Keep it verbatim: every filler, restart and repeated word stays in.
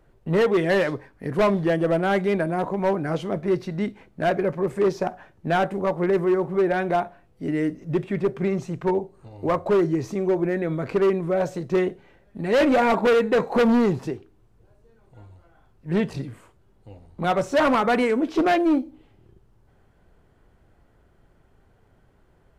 nebwe etwamujjanjaba n'agenda n'akomawo n'asoma P H D n'abeera professor n'atuuka ku level y'okubeera nga deputy principal mm. wa college esinga obunene mu Makerere University naye byakoledde community mm. relative mm. mwabasaamu abali eyo mukimanyi